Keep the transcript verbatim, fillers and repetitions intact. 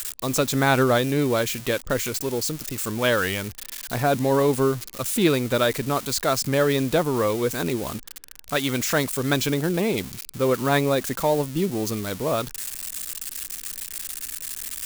On such a matter I knew I should get precious little sympathy from Larry, and I had, moreover, a feeling that I could not discuss Marion Devereux with anyone. I even shrank from mentioning her name, though it rang like the call of bugles in my blood.